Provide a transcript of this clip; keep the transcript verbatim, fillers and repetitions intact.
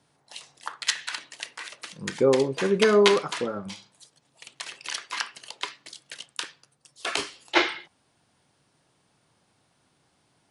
There we go, there we go, aqua.